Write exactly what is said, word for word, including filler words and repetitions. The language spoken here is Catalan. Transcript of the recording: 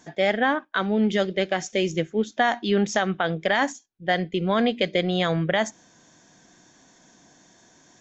terra amb un joc de castells de fusta i un Sant Pancràs d'antimoni que tenia un braç.